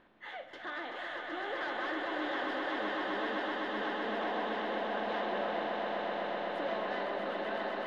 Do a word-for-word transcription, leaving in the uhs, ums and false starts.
ใช่รุ่นแถวบ้านก็มีร้านชิ้นใหญ่เหมือนกันเลยแบบแบบเป็นดอกใหญ่แบบใหญ่เลยสวยด้วยสวยด้วย